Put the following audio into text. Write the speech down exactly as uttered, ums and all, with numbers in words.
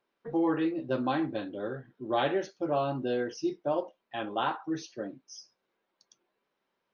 Boarding the Mindbender, riders put on their seatbelt and lap restraints.